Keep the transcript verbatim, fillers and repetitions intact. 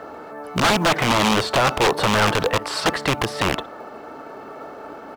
We recommend the startports are mounted at sixty percent.